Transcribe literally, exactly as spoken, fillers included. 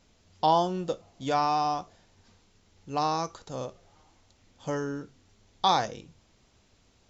and ya locked her eye.